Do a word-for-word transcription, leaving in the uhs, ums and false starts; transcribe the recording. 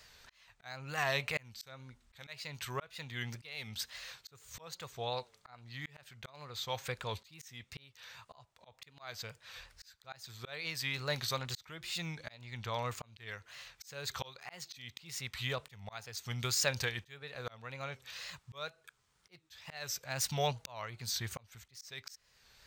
and lag and some connection interruption during the games. So first of all, um, you have to download a software called T C P Op- Optimizer. So guys, it's very easy. Link is on the description, and you can download from there. So it's called S G T C P Optimizer. It's Windows seven thirty-two bit as I'm running on it, but it has a small bar. You can see from fifty-six